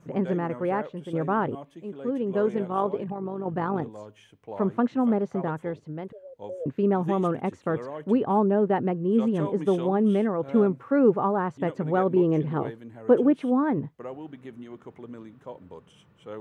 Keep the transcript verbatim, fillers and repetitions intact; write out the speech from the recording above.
enzymatic reactions in your body, including those involved in hormonal balance. From functional medicine doctors to mental and female hormone experts, we all know that magnesium is the one mineral to improve all aspects of well-being and health. But which one? But I will be giving you a couple of million cotton buds. So